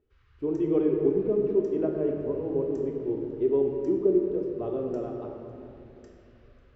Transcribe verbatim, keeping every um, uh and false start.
চণ্ডীগড়ের অধিকাংশ এলাকায় ঘন বটবৃক্ষ এবং ইউক্যালিপটাস বাগান দ্বারা